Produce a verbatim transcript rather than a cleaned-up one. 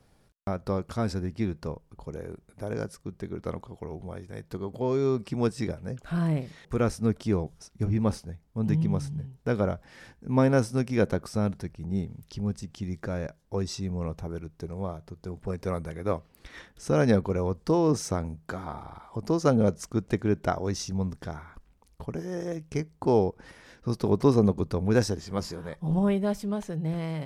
あとは感謝できると、これ誰が作ってくれたのか、これうまいねとか、こういう気持ちがね、はい、プラスの気を呼びますね、呼んできますね。だからマイナスの気がたくさんあるときに気持ち切り替え、おいしいものを食べるっていうのはとってもポイントなんだけど、さらにはこれお父さんか、お父さんが作ってくれたおいしいものか、これ結構そうするとお父さんのことを思い出したりしますよね。思い出しますね。